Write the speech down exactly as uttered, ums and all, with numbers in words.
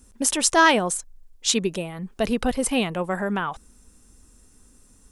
"Mister Styles," she began, but he put his hand over her mouth.